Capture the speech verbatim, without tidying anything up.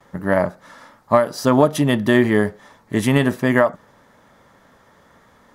graph. Alright, so what you need to do here is you need to figure out